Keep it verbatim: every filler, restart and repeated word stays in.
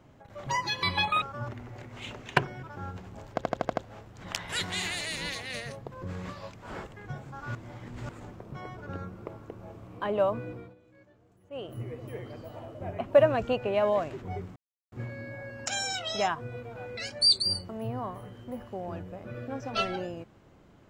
¿Aló? Sí. Espérame aquí, que ya voy. Ya. Amigo, disculpe, no se moleste.